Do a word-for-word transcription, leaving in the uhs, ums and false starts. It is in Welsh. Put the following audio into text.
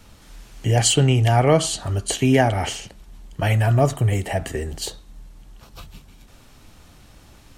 Buaswn i'n aros am y tri arall. Mae'n anodd gwneud hebddynt.